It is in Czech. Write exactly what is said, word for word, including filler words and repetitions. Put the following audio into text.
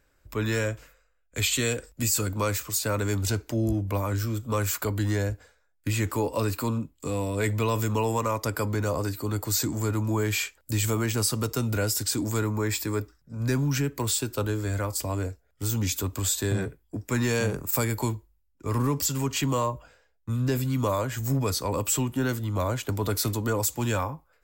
úplně ještě, víš co, jak máš prostě, já nevím, řepu, blážu máš v kabině, víš, jako a teďko, uh, jak byla vymalovaná ta kabina a teďko jako si uvědomuješ, když vemeš na sebe ten dres, tak si uvědomuješ, ty nemůže prostě tady vyhrát Slavě. Rozumíš to? Prostě hmm. úplně hmm. fakt jako rudo před očima nevnímáš vůbec, ale absolutně nevnímáš, nebo tak jsem to měl aspoň já.